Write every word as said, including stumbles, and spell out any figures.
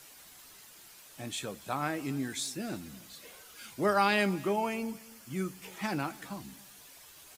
and shall die in your sins. Where I am going, you cannot come.